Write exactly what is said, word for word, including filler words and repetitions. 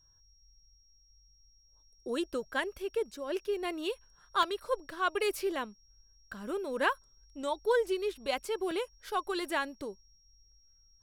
ওই দোকান থেকে জল কেনা নিয়ে আমি খুব ঘাবড়েছিলাম কারণ ওরা নকল জিনিস বেচে বলে সকলে জানত।